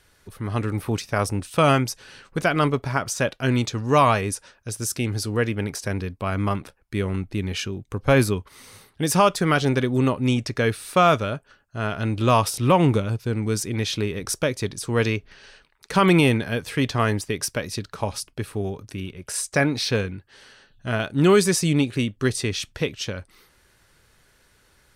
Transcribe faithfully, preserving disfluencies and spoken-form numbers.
from one hundred forty thousand firms, with that number perhaps set only to rise as the scheme has already been extended by a month beyond the initial proposal. And it's hard to imagine that it will not need to go further uh, and last longer than was initially expected. It's already coming in at three times the expected cost before the extension. Uh, nor is this a uniquely British picture.